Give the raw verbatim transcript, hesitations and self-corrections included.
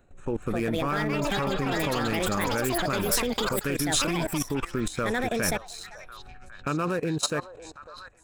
For the environment, helping pollinate are very clever, but they do sting people through self-defense. Another insect.